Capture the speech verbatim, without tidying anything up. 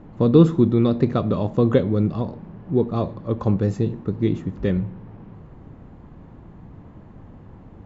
For those who do not take up the offer, Grab will not work out a compensation package with them